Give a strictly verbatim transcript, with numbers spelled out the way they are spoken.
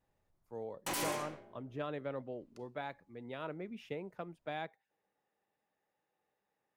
For John, I'm Johnny Venerable. We're back. Manana, maybe Shane comes back.